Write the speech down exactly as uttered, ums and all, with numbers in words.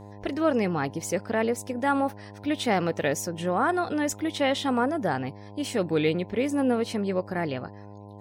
Придворные маги всех королевских домов, включая матрессу Джоанну, но исключая шамана Даны, еще более непризнанного, чем его королева.